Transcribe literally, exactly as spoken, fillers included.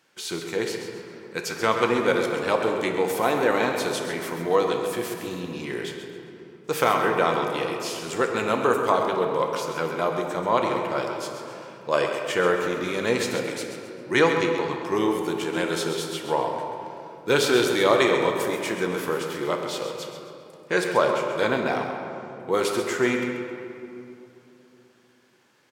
Suitcase? It's a company that has been helping people find their ancestry for more than fifteen years. The founder, Donald Yates, has written a number of popular books that have now become audio titles, like Cherokee D N A Studies, Real People Who Proved the Geneticists Wrong. This is the audiobook featured in the first few episodes. His pledge, then and now, was to treat